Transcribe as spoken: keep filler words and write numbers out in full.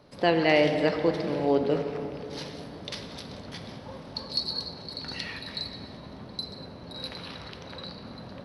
Вставляет заход в воду.